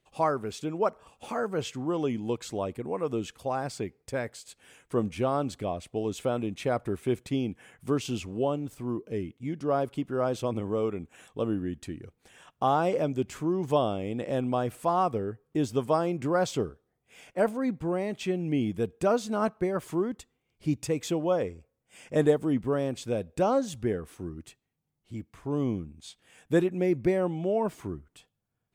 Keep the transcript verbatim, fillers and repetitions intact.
harvest and what harvest really looks like. And one of those classic texts from John's Gospel is found in chapter fifteen, verses one through eight. You drive, keep your eyes on the road, and let me read to you. I am the true vine, and my Father is the vine dresser. Every branch in me that does not bear fruit, he takes away. And every branch that does bear fruit, he prunes, that it may bear more fruit.